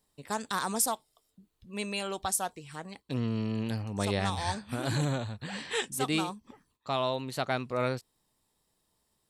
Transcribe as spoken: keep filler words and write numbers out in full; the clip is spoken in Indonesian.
Ya kan ah ama sok mimilu pas latihannya. Hmm, lumayan. Sok Jadi kalau misalkan